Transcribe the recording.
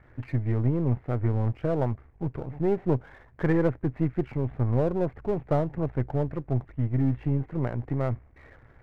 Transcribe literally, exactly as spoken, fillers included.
Znači violinu sa violončelom u tom smislu kreira specifičnu sonornost konstantno se kontrapunktski igrajući instrumentima.